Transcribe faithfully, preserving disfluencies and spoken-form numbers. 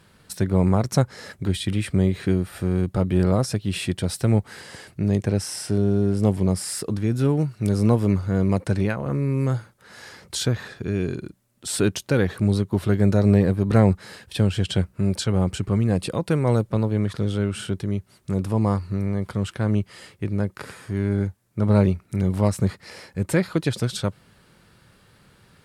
marca. Gościliśmy ich w pubie Las jakiś czas temu. No i teraz znowu nas odwiedzą z nowym materiałem. Trzech z czterech muzyków legendarnej Ewy Braun. Wciąż jeszcze trzeba przypominać o tym, ale panowie myślę, że już tymi dwoma krążkami jednak nabrali własnych cech, chociaż też trzeba